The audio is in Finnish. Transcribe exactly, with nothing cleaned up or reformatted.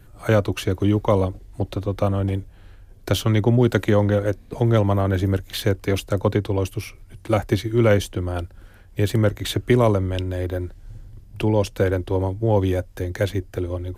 ajatuksia kuin Jukalla, mutta tota noin, niin tässä on niin kuin muitakin ongelmia. Ongelmana on esimerkiksi se, että jos tämä kotituloistus nyt lähtisi yleistymään, niin esimerkiksi se pilalle menneiden tulosteiden tuoma muovijätteen käsittely on niin